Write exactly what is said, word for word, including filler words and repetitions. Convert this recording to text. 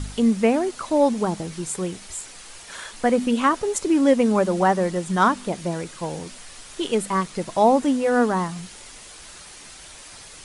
In very cold weather he sleeps. But if he happens to be living where the weather does not get very cold, he is active all the year around.